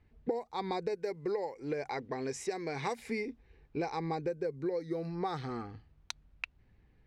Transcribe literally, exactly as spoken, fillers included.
kpɔ amadede blɔ le agbalẽ sia me hafi le amadede blɔ yɔm mahã.